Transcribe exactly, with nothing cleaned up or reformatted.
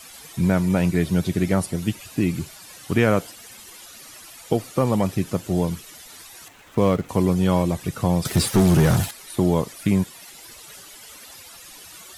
nämna en grej som jag tycker är ganska viktig. Och det är att ofta när man tittar på för kolonial afrikansk historia så finns